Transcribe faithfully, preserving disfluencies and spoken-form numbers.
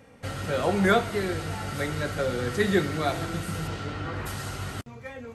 Thờ ông nước chứ mình là thờ xây dựng mà.